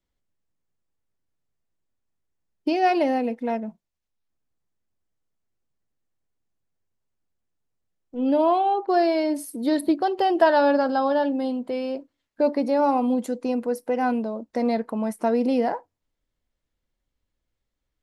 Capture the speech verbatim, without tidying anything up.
Sí, dale, dale, claro. No, pues yo estoy contenta, la verdad, laboralmente. Creo que llevaba mucho tiempo esperando tener como estabilidad.